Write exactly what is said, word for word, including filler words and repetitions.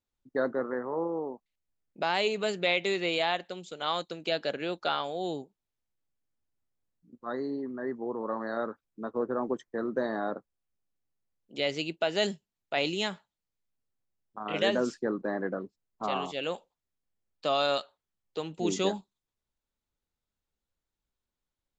क्या कर रहे हो? भाई बस बैठे हुए थे यार। तुम सुनाओ, तुम क्या कर रहे हो, कहाँ हो? भाई मैं भी बोर हो रहा हूँ यार। मैं सोच रहा हूँ कुछ खेलते हैं यार। जैसे कि पजल, पहेलियां, हाँ, रिडल्स। रिडल्स खेलते हैं, रिडल्स। चलो हाँ। चलो। तो तुम ठीक पूछो। है।